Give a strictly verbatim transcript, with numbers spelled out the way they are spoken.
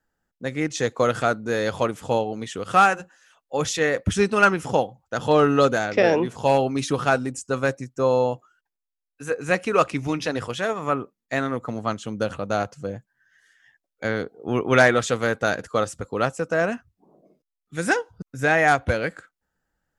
נגיד שכל אחד יכול לבחור מישהו אחד, או שפשוט ייתנו להם לבחור. אתה יכול, לא יודע, כן. לבחור מישהו אחד להצטוות איתו. זה, זה כאילו הכיוון שאני חושב, אבל אין לנו כמובן שום דרך לדעת, ואולי לא שווה את, את כל הספקולציות האלה. וזהו, זה היה הפרק.